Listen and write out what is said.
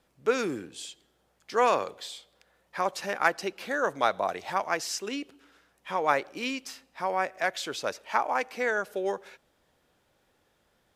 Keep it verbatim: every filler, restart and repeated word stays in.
booze, drugs, how ta- I take care of my body, how I sleep, how I eat, how I exercise, how I care for